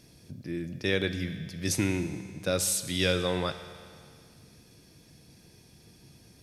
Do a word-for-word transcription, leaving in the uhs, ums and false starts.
der oder die, die wissen, dass wir, sagen wir mal,